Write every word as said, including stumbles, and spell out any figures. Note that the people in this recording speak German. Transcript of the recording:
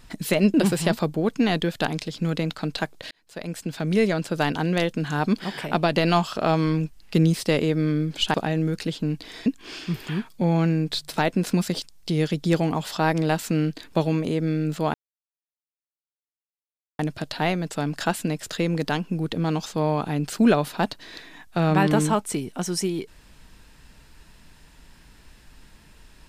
senden. Das mhm. ist ja verboten. Er dürfte eigentlich nur den Kontakt zur engsten Familie und zu seinen Anwälten haben. Okay. Aber dennoch ähm, genießt er eben zu allen möglichen. Mhm. Und zweitens muss sich die Regierung auch fragen lassen, warum eben so eine Partei mit so einem krassen, extremen Gedankengut immer noch so einen Zulauf hat. Weil das hat sie. Also sie